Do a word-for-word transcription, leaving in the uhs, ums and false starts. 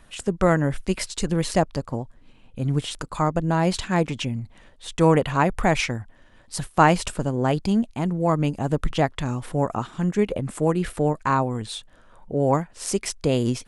the burner fixed to the receptacle in which the carbonized hydrogen, stored at high pressure, sufficed for the lighting and warming of the projectile for one hundred forty-four hours, or six days